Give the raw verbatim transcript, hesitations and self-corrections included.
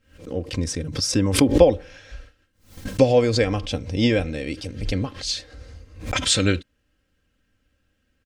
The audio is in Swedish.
Och ni ser den på Simon Fotboll. Vad har vi att säga om matchen? Det är ju en, vilken, vilken match. Absolut.